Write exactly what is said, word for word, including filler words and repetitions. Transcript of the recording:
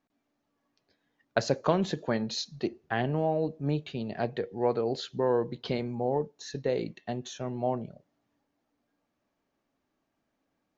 As a consequence, the annual meeting at the Rudelsburg became more sedate and ceremonial.